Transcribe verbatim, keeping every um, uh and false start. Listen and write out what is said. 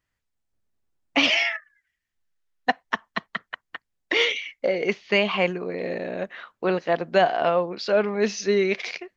الساحل و... والغردقة وشرم الشيخ.